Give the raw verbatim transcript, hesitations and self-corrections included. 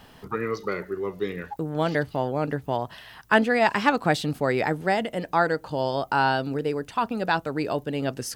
Bringing us back. We love being here. Wonderful, wonderful. Andrea, I have a question for you. I read an article um, where they were talking about the reopening of the